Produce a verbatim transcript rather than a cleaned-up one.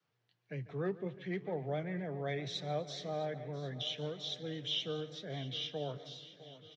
A group of people running a race outside wearing short sleeved shirts and shorts.